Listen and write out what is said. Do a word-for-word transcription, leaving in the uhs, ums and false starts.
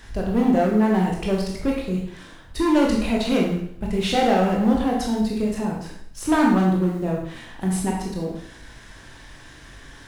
At the window, Nana had closed it quickly, too low to catch him, but his shadow had not had time to get out. Slam went the window and snapped it all.